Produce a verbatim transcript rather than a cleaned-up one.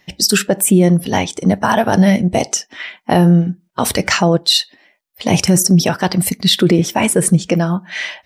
Vielleicht bist du spazieren, vielleicht in der Badewanne, im Bett, ähm, auf der Couch. Vielleicht hörst du mich auch gerade im Fitnessstudio, ich weiß es nicht genau.